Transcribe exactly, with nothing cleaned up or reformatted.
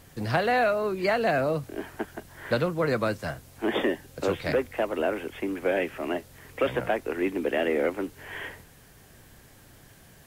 And hello, yellow. Now, don't worry about that. It's okay. Big capital letters, it seems very funny. Plus yeah. the fact that I was reading about Eddie Irvine.